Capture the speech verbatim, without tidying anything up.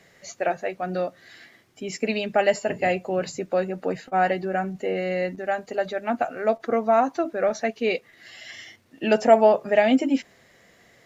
palestra, sai, quando ti iscrivi in palestra che hai corsi poi che puoi fare durante, durante la giornata. L'ho provato, però sai che lo trovo veramente difficile